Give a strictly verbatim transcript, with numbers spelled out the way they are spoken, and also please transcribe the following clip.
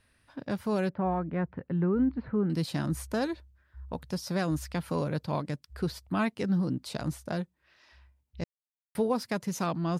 företaget Lunds hundtjänster och det svenska företaget Kustmarken hundtjänster. Två ska tillsammans